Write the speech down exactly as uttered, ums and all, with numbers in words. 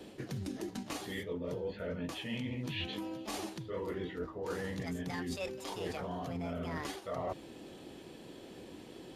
See, the levels haven't changed, so it is recording, and then you click on uh, stop.